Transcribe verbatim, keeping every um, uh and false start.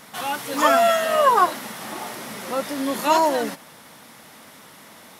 Wat een nogal.